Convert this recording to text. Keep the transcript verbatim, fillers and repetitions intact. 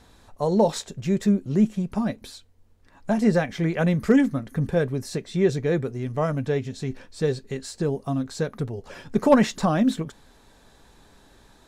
are lost due to leaky pipes. That is actually an improvement compared with six years ago, but the Environment Agency says it's still unacceptable. The Cornish Times looks